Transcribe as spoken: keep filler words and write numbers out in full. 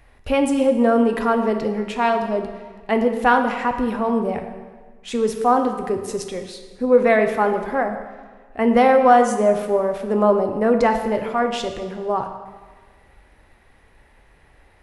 Pansy had known the convent in her childhood and had found a happy home there. She was fond of the good sisters, who were very fond of her, and there was, therefore, for the moment, no definite hardship in her lot.